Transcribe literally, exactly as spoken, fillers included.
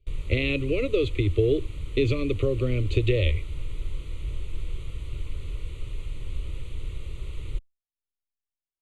And one of those people is on the program today.